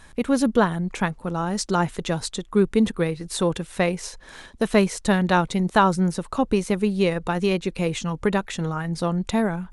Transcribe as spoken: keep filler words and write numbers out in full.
It was a bland, tranquilized, life-adjusted, group-integrated sort of face, the face turned out in thousands of copies every year by the educational production lines on Terra.